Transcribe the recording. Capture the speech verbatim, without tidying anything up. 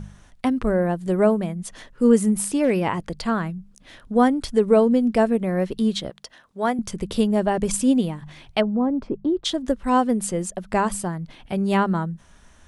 emperor of the Romans, who was in Syria at the time, one to the Roman governor of Egypt, one to the king of Abyssinia, and one to each of the provinces of Ghassan and Yamam.